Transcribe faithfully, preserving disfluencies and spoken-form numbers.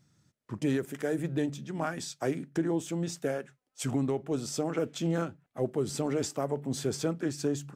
porque ia ficar evidente demais. Aí criou-se um mistério. Segundo a oposição, já tinha, a oposição já estava com sessenta e seis por